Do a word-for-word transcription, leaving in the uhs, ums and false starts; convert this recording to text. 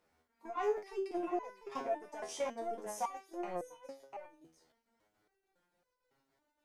Gweld Heidi'n hwn pan oedd y darllenydd yn saith oed.